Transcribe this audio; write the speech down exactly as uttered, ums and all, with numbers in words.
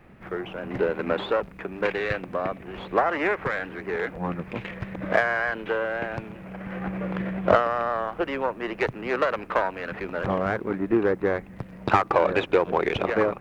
And uh, the Mossad committee and Bob, a lot of your friends are here. Wonderful. And uh, uh, who do you want me to get? You let them call me in a few minutes. All right. Will you do that, Jack? I'll call it. This Bill Moyers. Yeah. Bill.